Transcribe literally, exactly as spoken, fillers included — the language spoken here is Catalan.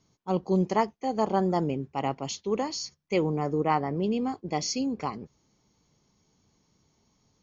El contracte d'arrendament per a pastures té una durada mínima de cinc anys.